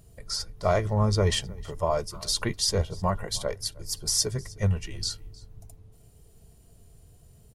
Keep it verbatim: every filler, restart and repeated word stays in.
Diagonalization provides a discrete set of microstates with specific energies.